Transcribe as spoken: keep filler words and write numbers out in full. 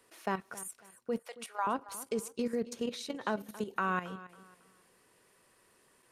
effects with the drops is irritation of the eye.